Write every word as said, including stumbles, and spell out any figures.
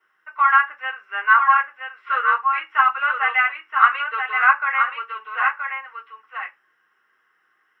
कोणाक जर जनावर जर सोरोपय चाबलो जाल्यार आमी दोतोरा कडेन दोतोरा कडेन वचूंक जाय.